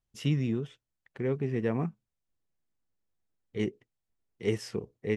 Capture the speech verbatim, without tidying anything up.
Insidious, creo que se llama. Eh, eso,